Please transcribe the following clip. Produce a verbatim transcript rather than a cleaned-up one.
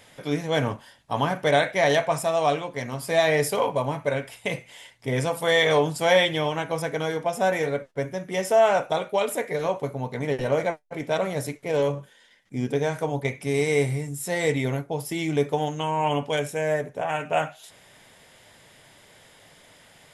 tú dices, bueno, vamos a esperar que haya pasado algo que no sea eso, vamos a esperar que, que eso fue un sueño, una cosa que no debió pasar y de repente empieza tal cual se quedó, pues como que mire, ya lo decapitaron y así quedó. Y tú te quedas como que, ¿qué es? ¿En serio? No es posible, ¿cómo no? No puede ser, tal, tal.